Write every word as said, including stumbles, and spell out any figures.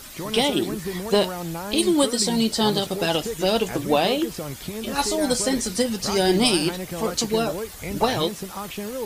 game that, even with this only turned up about a third of the way, it has all the sensitivity I need for it to work well.